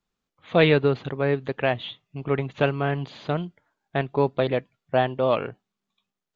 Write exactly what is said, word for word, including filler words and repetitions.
Five others survived the crash, including Salman's son and co-pilot Randall.